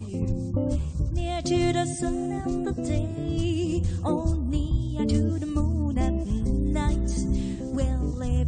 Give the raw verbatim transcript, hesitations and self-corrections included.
Near to the sun and the day, oh, near to the moon at night. Well,